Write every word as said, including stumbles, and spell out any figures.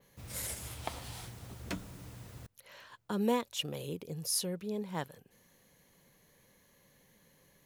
A match made in Serbian heaven.